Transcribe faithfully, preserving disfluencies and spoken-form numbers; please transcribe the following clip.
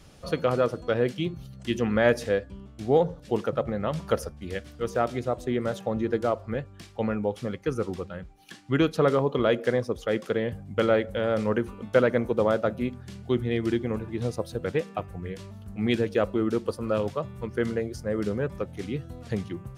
से कहा जा सकता है कि ये जो मैच है वो कोलकाता अपने नाम कर सकती है। वैसे आपके हिसाब से ये मैच कौन जीतेगा, आप हमें कमेंट बॉक्स में लिख के ज़रूर बताएं। वीडियो अच्छा लगा हो तो लाइक करें, सब्सक्राइब करें, बेल आइकन नोटिफ बेल आइकन को दबाएं ताकि कोई भी नई वीडियो की नोटिफिकेशन सबसे पहले आपको मिले। उम्मीद है कि आपको ये वीडियो पसंद आया होगा। हम फिर मिलेंगे इस नए वीडियो में, तब तक के लिए थैंक यू।